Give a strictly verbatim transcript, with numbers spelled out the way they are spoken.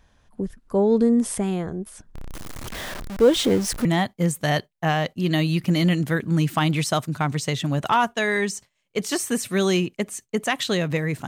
with golden sands. Bush's net is that, uh, you know, you can inadvertently find yourself in conversation with authors. It's just this really, it's it's actually a very fun